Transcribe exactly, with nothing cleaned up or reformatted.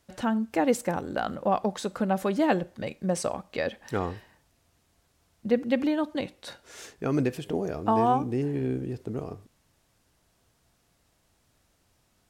tankar i skallen och också kunna få hjälp med, med saker. Ja. Det, det blir något nytt. Ja, men det förstår jag. Ja. Det, det är ju jättebra.